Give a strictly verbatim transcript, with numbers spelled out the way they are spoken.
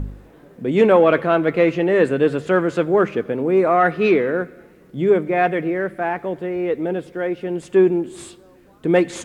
But you know what a convocation is. It is a service of worship, and we are here. You have gathered here, faculty, administration, students, to make